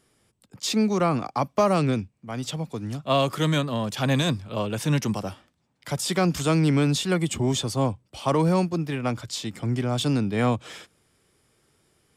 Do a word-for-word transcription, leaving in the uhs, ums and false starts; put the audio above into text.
친구랑 아빠랑은 많이 쳐봤거든요. 아 그러면 어, 자네는 어, 레슨을 좀 받아. 같이 간 부장님은 실력이 좋으셔서 바로 회원분들이랑 같이 경기를 하셨는데요.